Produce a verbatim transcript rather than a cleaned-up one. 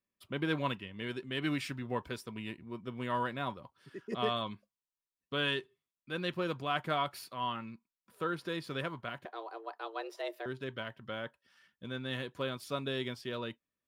Maybe they won a game. Maybe they, maybe we should be more pissed than we than we are right now, though. Um, but then they play the Blackhawks on Thursday, so they have a back to a, a Wednesday, Thursday back to back, and then they play on Sunday against the L A